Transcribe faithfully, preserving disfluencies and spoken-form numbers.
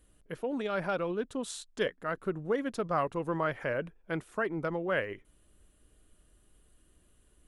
If only I had a little stick, I could wave it about over my head and frighten them away.